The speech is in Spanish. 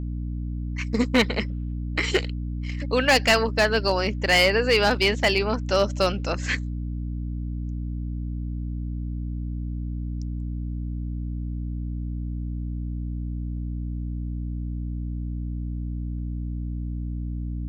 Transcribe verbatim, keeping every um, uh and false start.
Uno acá buscando como distraerse y más bien salimos todos tontos.